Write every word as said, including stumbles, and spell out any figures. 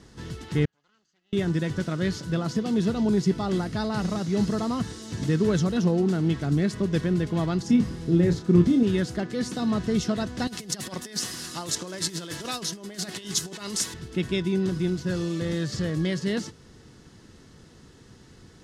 que en directe a través de la seva emissora municipal, la Cala Ràdio, un programa de dues hores o una mica més, tot depèn de com avanci l'escrutini. I és que aquesta mateixa hora tanquen ja portes als col·legis electorals. Només aquells votants que quedin dins de les meses